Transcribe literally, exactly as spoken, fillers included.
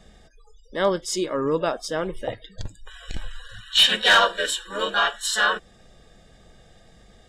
Now let's see our robot sound effect. Check out this robot sound.